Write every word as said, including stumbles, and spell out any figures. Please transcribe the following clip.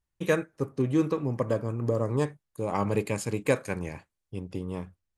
kan tertuju untuk memperdagangkan barangnya ke Amerika Serikat kan ya, intinya.